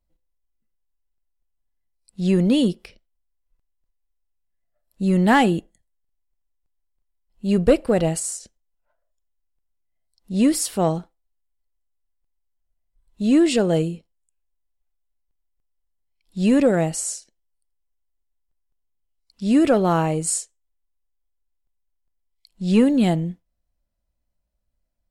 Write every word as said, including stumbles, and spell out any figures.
unique, unite, ubiquitous, useful, usually, uterus, utilize, union,